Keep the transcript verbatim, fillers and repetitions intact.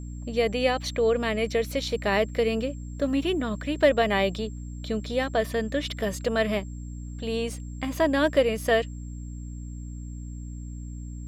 यदि आप store manager से शिकायत करेंगे तो मेरी नौकरी पर बन आएगी क्योंकि आप असंतुष्ट कस्टमर हैं। प्लीज़ ऐसा न करें, सर।